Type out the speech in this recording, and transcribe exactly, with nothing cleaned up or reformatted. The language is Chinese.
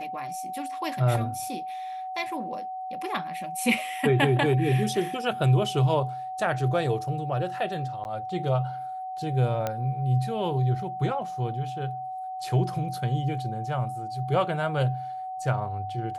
没关系，就是他会很生嗯。气，但是我也不想他生气。对对对对，就是就是很多时候价值观有冲突嘛，这太正常了。这个这个你就有时候不要说，就是求同存异，就只能这样子，就不要跟他们讲，就是